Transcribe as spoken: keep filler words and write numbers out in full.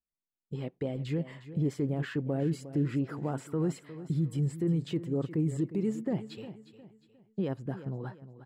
И опять же, если не ошибаюсь, ты же и хвасталась единственной четверкой из-за пересдачи. Я вздохнула.